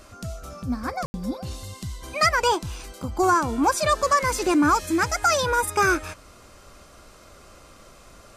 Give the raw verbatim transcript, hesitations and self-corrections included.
なのに？なので、ここは面白小話で間をつなぐと言いますか。